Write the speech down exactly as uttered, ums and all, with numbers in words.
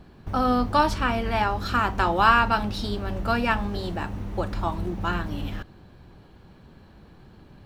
เออก็ใช้แล้วค่ะแต่ว่าบางทีมันก็ยังมีแบบปวดท้องอยู่บ้างไงค่ะ